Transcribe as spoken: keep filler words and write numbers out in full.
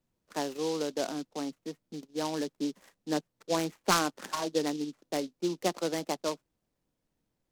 travaux là, de un virgule six million, là, qui est notre point central de la municipalité, où quatre-vingt-quatorze